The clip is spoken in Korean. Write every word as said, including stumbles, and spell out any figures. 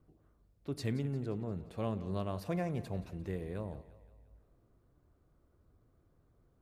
또 재밌는 점은 저랑 누나랑 성향이 정반대예요.